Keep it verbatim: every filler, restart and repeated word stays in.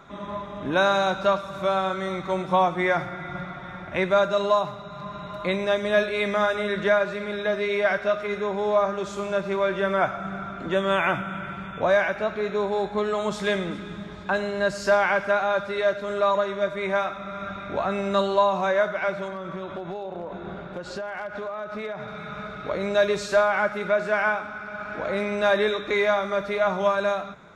لا تخفى منكم خافية. عباد الله، إن من الإيمان الجازم الذي يعتقده أهل السنة والجماعة ويعتقده كل مسلم أن الساعة آتية لا ريب فيها، وأن الله يبعث من في القبور، فالساعة آتية، وإن للساعة فزعا، وإن للقيامة أهوالا.